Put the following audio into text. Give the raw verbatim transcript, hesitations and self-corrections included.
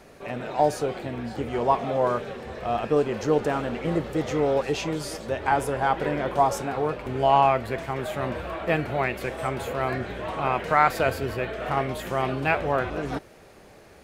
And it also can give you a lot more uh, ability to drill down into individual issues that as they're happening across the network. Logs, it comes from endpoints, it comes from uh, processes, it comes from network.